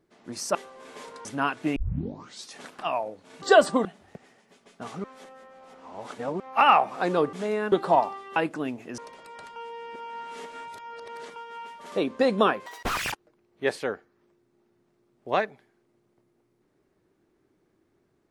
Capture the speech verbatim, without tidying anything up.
Recycle is not being used. Oh, just who? Now who? Oh, no. Oh, I know. Man, recall. Cycling is. Hey, Big Mike. Yes, sir. What?